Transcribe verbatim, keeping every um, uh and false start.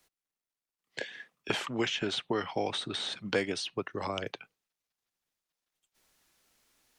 If wishes were horses, beggars would ride.